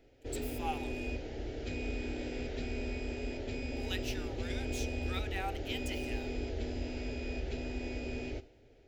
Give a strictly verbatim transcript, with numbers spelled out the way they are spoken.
to follow. Let your roots grow down into Him.